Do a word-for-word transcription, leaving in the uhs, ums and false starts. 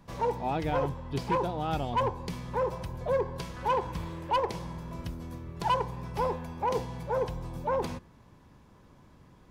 Oh, I got him. Just keep that light on.